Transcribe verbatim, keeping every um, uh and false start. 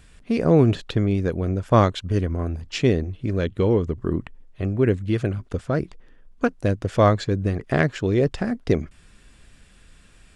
He owned to me that when the fox bit him on the chin, he let go of the brute and would have given up the fight, but that the fox had then actually attacked him.